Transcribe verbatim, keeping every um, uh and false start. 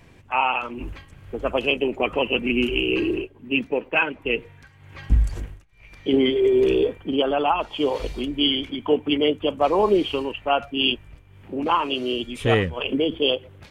ha, sta facendo un qualcosa di, di importante e, lì alla Lazio, e quindi i complimenti a Baroni sono stati unanimi, diciamo, sì. E invece